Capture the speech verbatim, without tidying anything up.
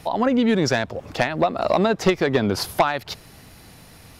I want to give you an example, okay? I'm, I'm going to take, again, this five